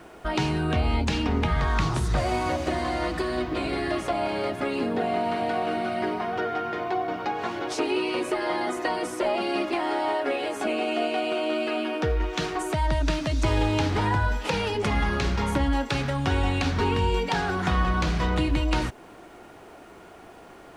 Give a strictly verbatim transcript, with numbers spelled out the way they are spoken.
Are you ready now? Spread the good news everywhere. Jesus the Savior is here. Celebrate the day love came down. Celebrate the way we know how. Giving us